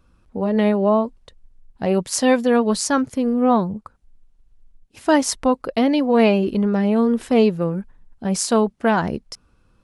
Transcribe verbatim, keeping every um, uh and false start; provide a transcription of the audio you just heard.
When I walked, I observed there was something wrong. If I spoke any way in my own favor, I saw pride.